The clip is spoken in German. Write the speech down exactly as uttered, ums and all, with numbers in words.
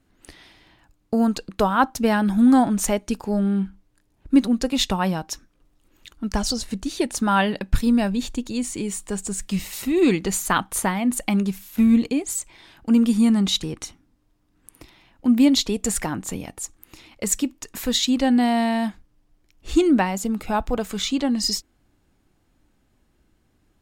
Und dort werden Hunger und Sättigung mitunter gesteuert. Und das, was für dich jetzt mal primär wichtig ist, ist, dass das Gefühl des Sattseins ein Gefühl ist und im Gehirn entsteht. Und wie entsteht das Ganze jetzt? Es gibt verschiedene Hinweise im Körper oder verschiedene Systeme,